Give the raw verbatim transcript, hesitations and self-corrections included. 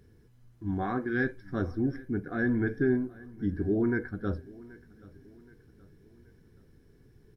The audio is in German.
Margret versucht mit allen Mitteln, die drohende Katastrophe